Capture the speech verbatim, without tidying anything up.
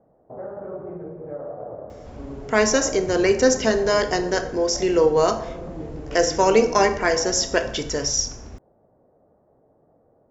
Prices in the latest tender ended mostly lower as falling oil prices spread jitters.